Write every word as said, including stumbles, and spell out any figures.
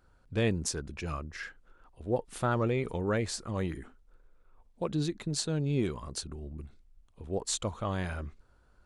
"Then," said the judge, "of what family or race are you?" "What does it concern you?" answered Alban. "Of what stock I am."